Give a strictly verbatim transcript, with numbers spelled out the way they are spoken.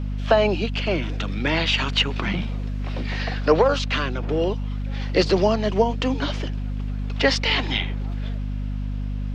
thing he can to mash out your brain. The worst kind of bull is the one that won't do nothing. Just stand there.